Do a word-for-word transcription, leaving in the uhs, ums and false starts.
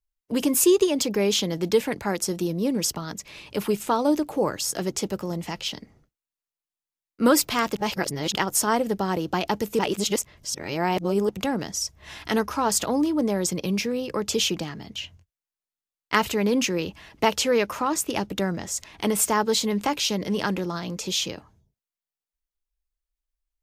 We can see the integration of the different parts of the immune response if we follow the course of a typical infection. Most pathogens outside of the body by epithelial epidermis and are crossed only when there is an injury or tissue damage. After an injury, bacteria cross the epidermis and establish an infection in the underlying tissue.